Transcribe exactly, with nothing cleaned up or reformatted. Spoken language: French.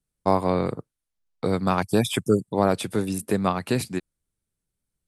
par euh, euh, Marrakech. Tu peux, voilà, tu peux visiter Marrakech.